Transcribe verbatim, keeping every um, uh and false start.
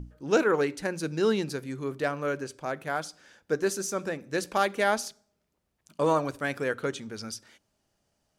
literally tens of millions of you who have downloaded this podcast. But this is something, this podcast, along with, frankly, our coaching business,